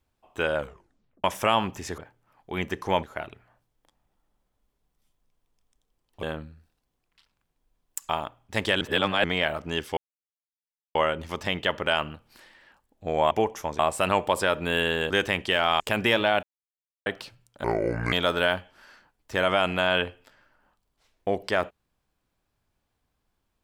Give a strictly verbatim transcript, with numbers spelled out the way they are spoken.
att eh, komma fram till sig själv och inte komma själv. Och, eh, ja, tänker jag lite lämna mer att ni får, får ni får tänka på den och bort från sig. Ja, sen hoppas jag att ni, det tänker jag, kan dela ert verk, om gillade det till era vänner och att